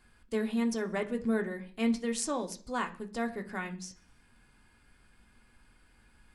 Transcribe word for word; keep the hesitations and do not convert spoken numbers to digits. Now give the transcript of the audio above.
Their hands are red with murder, and their souls black with darker crimes.